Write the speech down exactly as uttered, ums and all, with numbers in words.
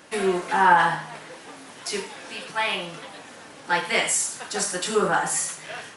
to uh, to be playing like this, just the two of us.